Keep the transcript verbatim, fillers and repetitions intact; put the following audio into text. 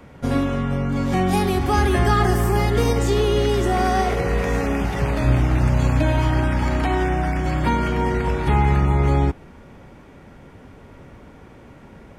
Anybody got a friend in Jesus?